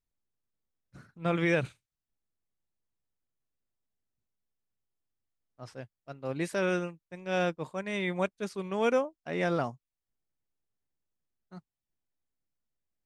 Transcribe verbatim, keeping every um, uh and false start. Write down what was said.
No olvidar, no sé. Cuando Blizzard tenga cojones y muestre su número, ahí al lado. Ah,